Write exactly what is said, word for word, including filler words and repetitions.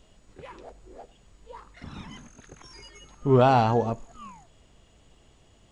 Wow, hold up.